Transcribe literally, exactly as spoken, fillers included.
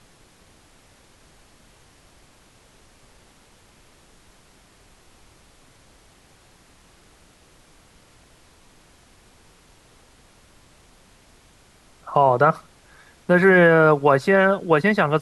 好的，那是我先我先想个